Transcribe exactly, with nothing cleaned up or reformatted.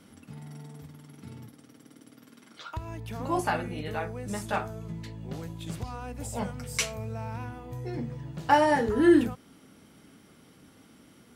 God sausen i det der, mest av. Mm. Mm. Uh.